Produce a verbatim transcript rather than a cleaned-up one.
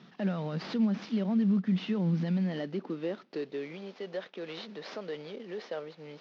Alors, ce mois-ci, les rendez-vous culture vous amènent à la découverte de l'unité d'archéologie de Saint-Denis, le service